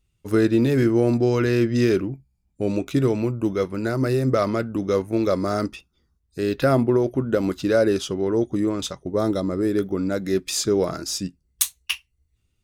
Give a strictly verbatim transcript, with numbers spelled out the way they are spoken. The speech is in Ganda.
Enjovu erina ebibomboola ebyeru, omukira omuddugavu n'amayembe amaddugavu nga mampi. Etambula okudda mu kiraalo esobole okuyonsa kubanga amabeere gonna geepise wansi.